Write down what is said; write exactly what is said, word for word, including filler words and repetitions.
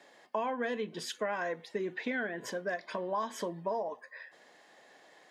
already described the appearance of that colossal bulk